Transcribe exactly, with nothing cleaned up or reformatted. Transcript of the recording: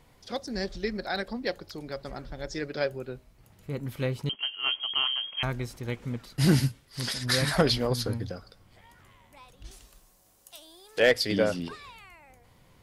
trotzdem eine Hälfte Leben mit einer Kombi abgezogen gehabt am Anfang, als jeder B drei wurde. Wir hätten vielleicht nicht Tages direkt mit... mit habe ich mir auch so gedacht. Dex wieder. Easy.